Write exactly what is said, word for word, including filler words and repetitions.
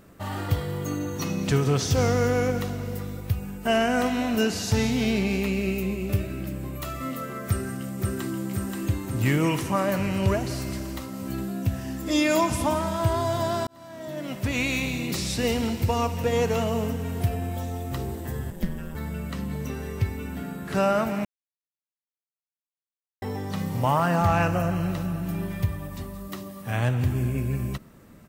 to the surf and the sea. You'll find rest, you'll find peace in Barbados. Come, my island and me.